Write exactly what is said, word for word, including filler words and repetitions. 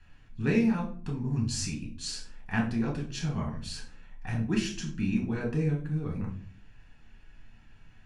Lay out the moon seeds and the other charms, and wish to be where they are going.